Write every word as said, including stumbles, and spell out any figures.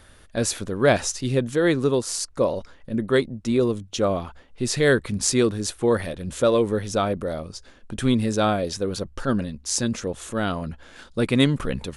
As for the rest, he had very little skull and a great deal of jaw. His hair concealed his forehead and fell over his eyebrows. Between his eyes there was a permanent central frown, like an imprint of